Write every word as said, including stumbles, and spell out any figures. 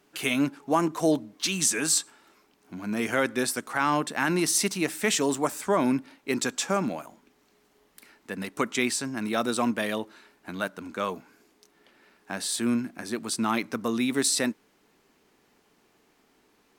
king, one called Jesus. And when they heard this, the crowd and the city officials were thrown into turmoil. Then they put Jason and the others on bail and let them go. As soon as it was night, the believers sent